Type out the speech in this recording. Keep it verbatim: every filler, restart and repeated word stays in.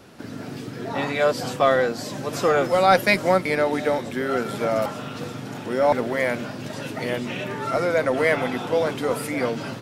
Anything else as far as what sort of? Well, I think one you know we don't do is uh, we all to win, and other than to win, when you pull into a field.